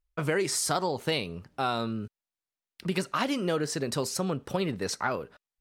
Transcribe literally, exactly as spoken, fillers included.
a very subtle thing, um, because I didn't notice it until someone pointed this out.